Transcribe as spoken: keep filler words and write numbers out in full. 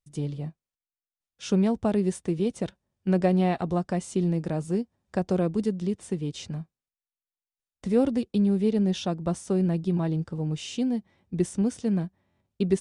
безделья. Шумел порывистый ветер, нагоняя облака сильной грозы, которая будет длиться вечно. Твердый и неуверенный шаг босой ноги маленького мужчины бессмысленно и без